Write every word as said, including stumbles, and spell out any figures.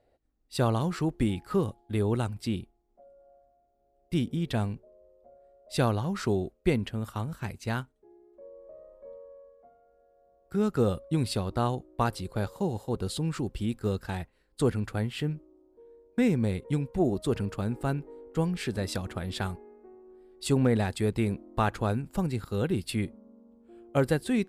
小老鼠比克流浪记第一章，小老鼠变成航海家。哥哥用小刀把几块厚厚的松树皮割开，做成船身。妹妹用布做成船帆，装饰在小船上。兄妹俩决定把船放进河里去，而在最